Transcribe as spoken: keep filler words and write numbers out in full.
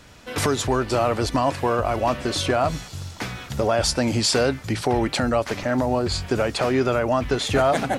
First words out of his mouth were, "I want this job." The last thing he said before we turned off the camera was, "Did I tell you that I want this job?"